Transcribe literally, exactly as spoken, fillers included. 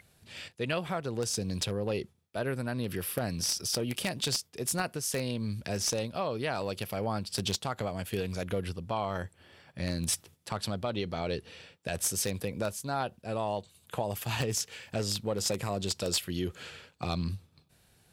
They know how to listen and to relate better than any of your friends. So you can't just, it's not the same as saying, oh yeah, like if I wanted to just talk about my feelings, I'd go to the bar and talk to my buddy about it. That's the same thing. That's not at all qualifies as what a psychologist does for you. Um,